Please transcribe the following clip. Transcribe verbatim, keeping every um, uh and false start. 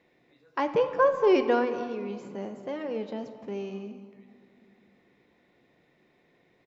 I think cause we don't eat recess then we just play